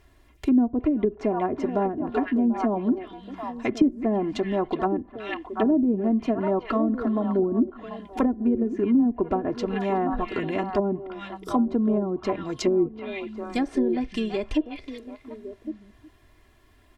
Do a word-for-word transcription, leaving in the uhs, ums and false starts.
thì nó có thể được trả lại cho bạn một cách nhanh chóng. Hãy triệt sản cho mèo của bạn. Đó là để ngăn chặn mèo con không mong muốn, và đặc biệt là giữ mèo của bạn ở trong nhà hoặc ở nơi an toàn, không cho mèo chạy ngoài trời. Giáo sư Leakey giải thích.